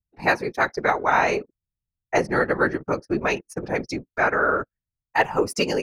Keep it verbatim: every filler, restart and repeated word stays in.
past we've talked about why, as neurodivergent folks, we might sometimes do better at hosting